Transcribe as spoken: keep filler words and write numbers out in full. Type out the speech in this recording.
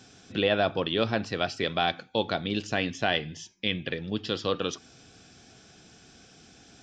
empleada por Johann Sebastian Bach o Camille Saint-Saëns, entre muchos otros.